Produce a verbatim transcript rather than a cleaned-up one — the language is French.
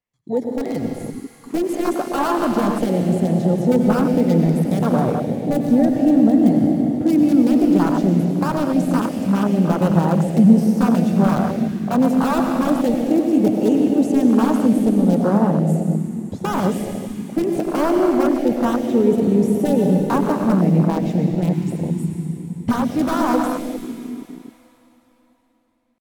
With Quince. Quince has all the jet-setting essentials you'll want for your next getaway, like European linen, premium luggage options, buttery soft Italian rubber bags, and so much more. And it's all priced at fifty to eighty percent less than similar brands. Plus, Quince only works with factories that use safe and ethical manufacturing practices. Pack your bags.